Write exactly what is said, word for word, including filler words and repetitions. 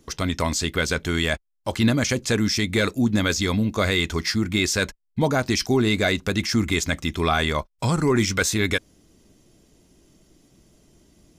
mostani tanszékvezetője, aki nemes egyszerűséggel úgy nevezi a munkahelyét, hogy sürgészet, magát és kollégáit pedig sürgésznek titulálja. Arról is beszélget,